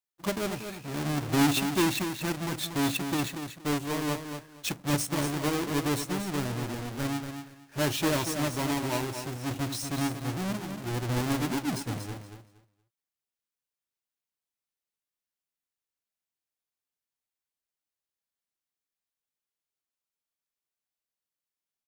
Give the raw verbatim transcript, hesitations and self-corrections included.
Bu kadar yani değişik değişik her maç değişik değişik futbolcularla çıkmasına o odasına mı beraber yani ben her şey aslında bana bağlı siz zihipsiniz gibi yorumlanabilir misiniz?